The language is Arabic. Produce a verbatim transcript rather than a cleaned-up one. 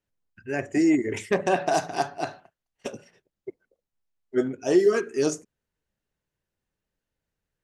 لا كتير. من أيوه يا اسطى